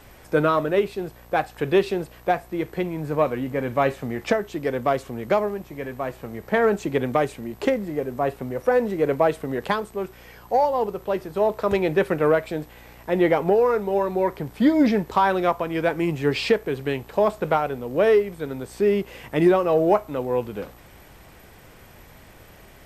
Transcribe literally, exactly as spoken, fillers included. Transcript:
denominations, that's traditions, that's the opinions of others. You get advice from your church, you get advice from your government, you get advice from your parents, you get advice from your kids, you get advice from your friends, you get advice from your counselors, all over the place. It's all coming in different directions, and you got more and more and more confusion piling up on you. That means your ship is being tossed about in the waves and in the sea, and you don't know what in the world to do.